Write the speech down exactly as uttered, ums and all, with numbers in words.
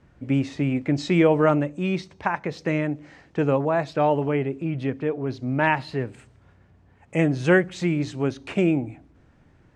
B C. You can see over on the east, Pakistan, to the west, all the way to Egypt. It was massive. And Xerxes was king.